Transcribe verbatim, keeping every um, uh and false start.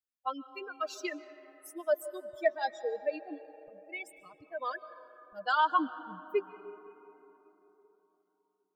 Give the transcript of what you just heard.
पङ्क्तिम् अपश्यन् स्ववस्तुभ्यः शोभयितुम् अग्रे स्थापितवान्। तदाहम् उद्विग्नः